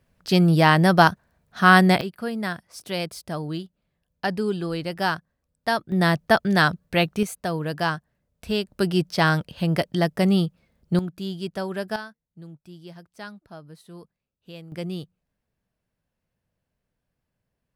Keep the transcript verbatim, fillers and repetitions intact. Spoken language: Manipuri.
ꯆꯤꯟ ꯌꯥꯅꯕ ꯍꯥꯟꯅ ꯑꯩꯈꯣꯏꯅ ꯁꯇ꯭ꯔꯦꯠꯆ ꯇꯧꯏ, ꯑꯗꯨ ꯂꯣꯏꯔꯒ ꯇꯞꯅ ꯇꯞꯅ ꯄ꯭ꯔꯦꯛꯇꯤꯁ ꯇꯧꯔꯒ ꯊꯦꯛꯄꯒꯤ ꯆꯥꯡ ꯍꯦꯡꯒꯠꯂꯛꯀꯅꯤ, ꯅꯨꯡꯇꯤꯒꯤ ꯇꯧꯔꯒ ꯅꯨꯡꯇꯤꯒꯤ ꯍꯛꯆꯥꯡ ꯐꯕꯁꯨ ꯍꯦꯟꯒꯅꯤ꯫